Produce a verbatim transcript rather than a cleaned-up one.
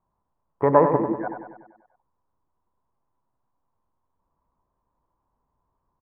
Cái đấy thì